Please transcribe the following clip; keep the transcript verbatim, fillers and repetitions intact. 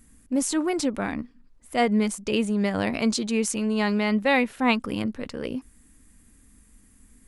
"Mister Winterbourne," said Miss Daisy Miller, introducing the young man very frankly and prettily.